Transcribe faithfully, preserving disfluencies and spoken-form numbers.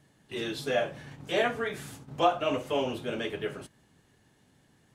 is that every button on the phone is going to make a difference.